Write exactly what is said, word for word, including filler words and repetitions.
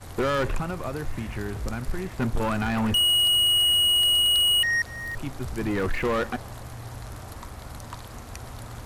There are a ton of other features, but I'm pretty simple and I only keep this video short.